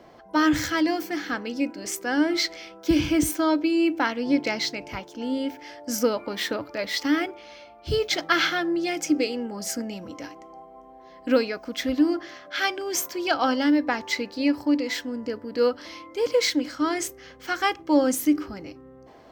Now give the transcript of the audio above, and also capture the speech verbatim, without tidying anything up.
برخلاف همه دوستاش که حسابی برای جشن تکلیف ذوق و شوق داشتن، هیچ اهمیتی به این موضوع نمیداد. رویا کوچولو هنوز توی عالم بچگی خودش مونده بود و دلش میخواست فقط بازی کنه.